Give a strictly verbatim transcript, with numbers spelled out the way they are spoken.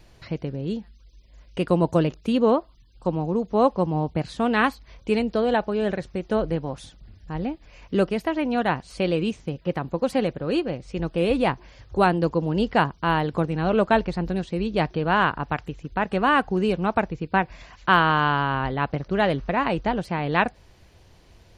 L G T B I, que como colectivo, como grupo, como personas, tienen todo el apoyo y el respeto de Vox, ¿vale? Lo que a esta señora se le dice, que tampoco se le prohíbe, sino que ella, cuando comunica al coordinador local, que es Antonio Sevilla, que va a participar, que va a acudir, no a participar, a la apertura del P R A y tal, o sea, el arte